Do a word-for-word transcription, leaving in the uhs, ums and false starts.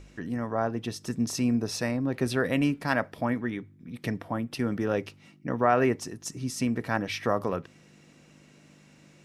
you know, Riley just didn't seem the same? Like, is there any kind of point where you, you can point to and be like, you know, Riley, it's it's he seemed to kind of struggle a bit?